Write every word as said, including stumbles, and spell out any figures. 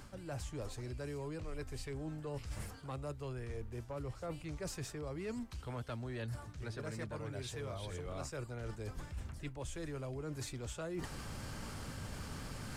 la ciudad, secretario de Gobierno en este segundo mandato de, de Pablo Habkin. ¿Qué hace, Seba? ¿Bien? ¿Cómo estás? Muy bien. Gracias, Gracias por, por venir, Seba. Seba. Es un placer tenerte. Tipo serio, laburante si los hay.